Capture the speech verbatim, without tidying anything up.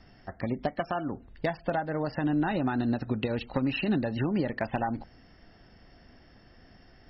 አከል ይተከሳሉ። የአስተዳደር ወሰንና የማንነት ጉዳዮች ኮሚሽን እንደዚሁም የእርቀ ሰላም